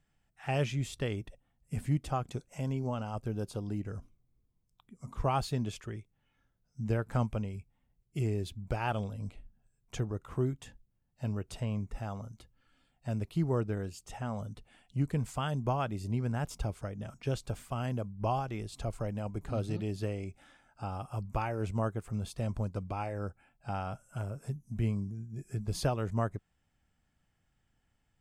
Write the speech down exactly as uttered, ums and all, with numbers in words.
As you state, if you talk to anyone out there that's a leader across industry, their company is battling to recruit and retain talent. And the key word there is talent. You can find bodies, and even that's tough right now. Just to find a body is tough right now because mm-hmm. it is a uh, a buyer's market from the standpoint the buyer uh, uh, being the, the seller's market.